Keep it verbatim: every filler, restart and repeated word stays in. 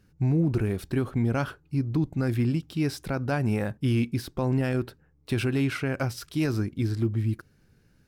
Мудрые в трех мирах идут на великие страдания и исполняют тяжелейшие аскезы из любви.